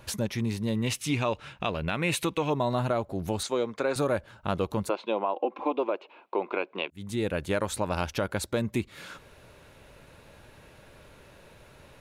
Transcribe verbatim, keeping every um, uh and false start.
Snečiny z nej nestíhal, ale namiesto toho mal nahrávku vo svojom trezore a dokonca s ňou mal obchodovať, konkrétne vydierať Jaroslava Haščáka z Penty.